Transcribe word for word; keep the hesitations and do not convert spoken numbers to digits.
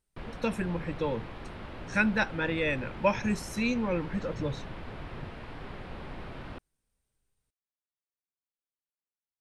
نقطة في المحيطات: خندق ماريانا، بحر الصين، ولا المحيط الأطلسي؟